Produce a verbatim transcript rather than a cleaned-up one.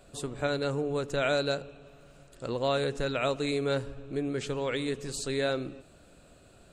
سبحانه وتعالى الغاية العظيمة من مشروعية الصيام